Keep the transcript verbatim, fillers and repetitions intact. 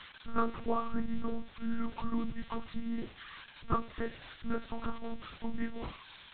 Savoir résidence, le colonisateur, vingt-sept neuf cent quarante, en mémoire.